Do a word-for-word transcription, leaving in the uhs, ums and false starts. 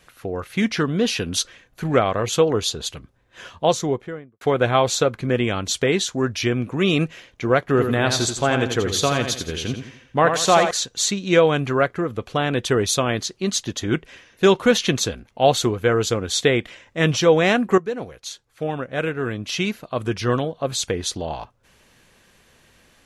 for future missions throughout our solar system. Also appearing before the House Subcommittee on Space were Jim Green, Director of NASA's Planetary Science Division, Mark Sykes, C E O and Director of the Planetary Science Institute, Phil Christensen, also of Arizona State, and Joanne Grabinowitz, former Editor-in-Chief of the Journal of Space Law.